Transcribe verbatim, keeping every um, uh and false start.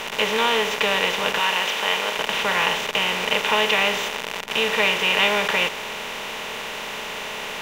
is not as good as what God has planned with, for us, and it probably drives you crazy and everyone crazy.